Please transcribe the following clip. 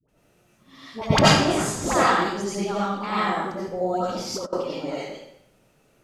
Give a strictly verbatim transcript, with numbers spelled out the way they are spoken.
Now this son was the young Arab the boy had spoken with.